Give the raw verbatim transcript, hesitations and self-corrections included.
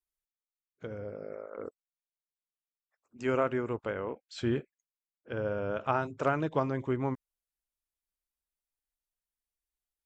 eh, di orario europeo, sì, eh, ah, tranne quando in quei momenti